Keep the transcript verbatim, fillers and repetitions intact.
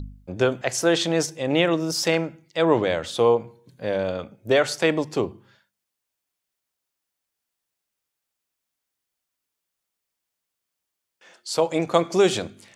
the acceleration is nearly the same everywhere, so uh, they are stable too. So in conclusion,